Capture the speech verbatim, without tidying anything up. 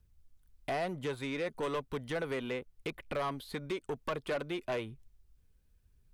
ਐਨ ਜਜ਼ੀਰੇ ਕੋਲੋਂ ਪੁੱਜਣ ਵੇਲੇ ਇਕ ਟ੍ਰਾਮ ਸਿੱਧੀ ਉਪਰ ਚੜ੍ਹਦੀ ਆਈ.